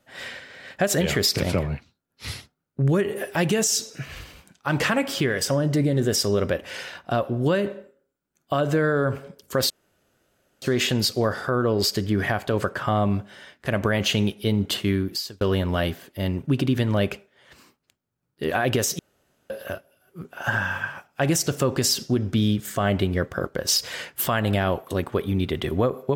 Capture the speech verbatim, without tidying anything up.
That's interesting. Yeah, definitely. What, I guess I'm kind of curious. I want to dig into this a little bit. Uh, what other frustrations or hurdles did you have to overcome kind of branching into civilian life? And we could even like, I guess, uh, uh, I guess the focus would be finding your purpose, finding out like what you need to do. What, what